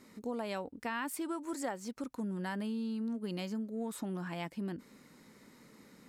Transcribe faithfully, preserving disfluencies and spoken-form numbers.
गलायाव गासैबो बुरजा जिफोरखौ नुनानै मुगैनायजों गसंनो हायाखैमोन।